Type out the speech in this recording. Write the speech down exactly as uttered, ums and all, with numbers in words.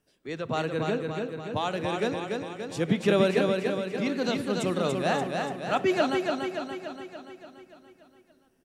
வேத பாரகர்கள் பாடகர்கள் ஜெபிக்கிறவர்கள் தீர்க்கதரிசனம் சொல்றவங்க ரபிகள்